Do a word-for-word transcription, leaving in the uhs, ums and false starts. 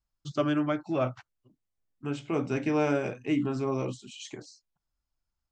também não vai colar. Mas pronto, aquilo é. Ei, mas eu adoro sushi, esquece.